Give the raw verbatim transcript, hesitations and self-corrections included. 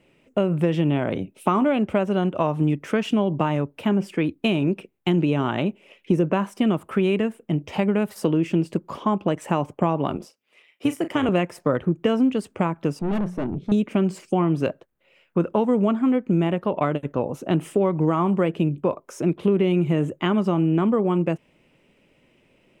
A visionary, founder and president of Nutritional Biochemistry, Incorporated, N B I, he's a bastion of creative, integrative solutions to complex health problems. He's the kind of expert who doesn't just practice medicine, he transforms it. With over one hundred medical articles and four groundbreaking books, including his Amazon number one best